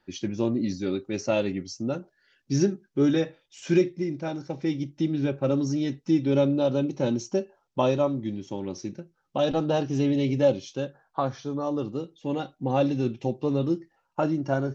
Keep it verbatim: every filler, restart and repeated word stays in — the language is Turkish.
İşte biz onu izliyorduk vesaire gibisinden. Bizim böyle sürekli internet kafeye gittiğimiz ve paramızın yettiği dönemlerden bir tanesi de bayram günü sonrasıydı. Bayramda herkes evine gider işte. Harçlığını alırdı. Sonra mahallede bir toplanırdık. Hadi internet